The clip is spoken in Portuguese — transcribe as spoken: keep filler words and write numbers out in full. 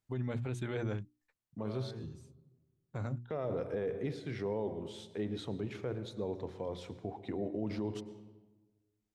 Bom demais pra ser verdade. Mas assim, Mas, aham. cara, é, esses jogos, eles são bem diferentes da Luta Fácil, porque, ou, ou de outros.